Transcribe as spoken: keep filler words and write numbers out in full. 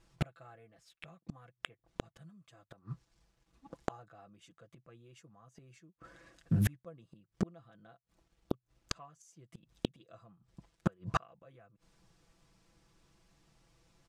प्रकारेण stock market पतनं जातम्, आगामिषु कतिपयेषु मासेषु विपणिः पुनः न उत्थास्यति इति अहं परिभावयामि।